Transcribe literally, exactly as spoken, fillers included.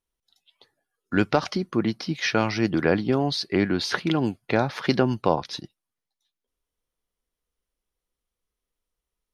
Le parti politique chargé de l'alliance est le Sri Lanka Freedom Party.